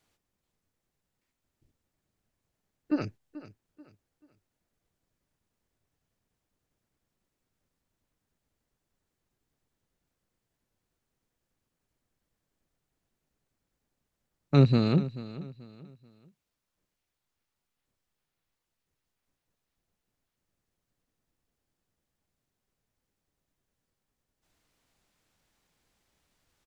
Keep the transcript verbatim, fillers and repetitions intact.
Hmm. Mhm.